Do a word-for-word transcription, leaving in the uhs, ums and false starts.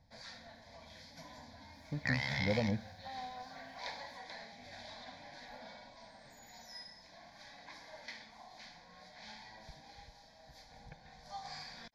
Я домой.